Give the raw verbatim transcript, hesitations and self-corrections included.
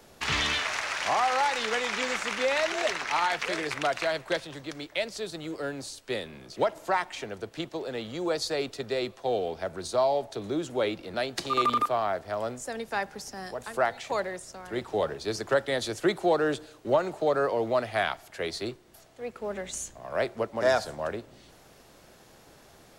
All right, are you ready to do this again? I figured as much. I have questions. You give me answers and you earn spins. What fraction of the people in a U S A Today poll have resolved to lose weight in nineteen eighty-five, Helen? seventy-five percent. What fraction? Three quarters, sorry. Three quarters. Is the correct answer three quarters, one quarter, or one half? Tracy? Three quarters. All right. What Marty say, Marty?